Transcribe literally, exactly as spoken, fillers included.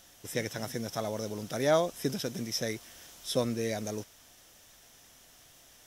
que están haciendo esta labor de voluntariado, ciento setenta y seis son de Andalucía.